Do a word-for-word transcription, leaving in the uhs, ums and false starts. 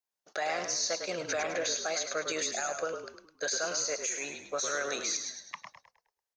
The band's second Vanderslice-produced album, "The Sunset Tree", was released.